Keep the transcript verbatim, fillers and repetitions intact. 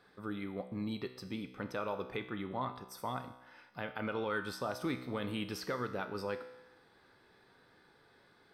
whatever you need it to be. Print out all the paper you want. It's fine. I, I met a lawyer just last week when he discovered that was like,